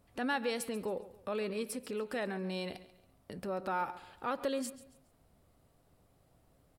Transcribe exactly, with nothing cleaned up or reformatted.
Tämän viestin, kun olin itsekin lukenut, niin tuota, ajattelin